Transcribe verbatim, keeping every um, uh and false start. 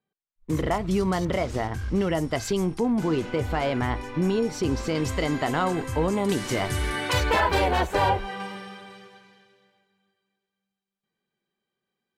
Ràdio Manresa, noranta-cinc punt vuit F M, mil cinc-cents trenta-nou, ona mitja. Cadena set.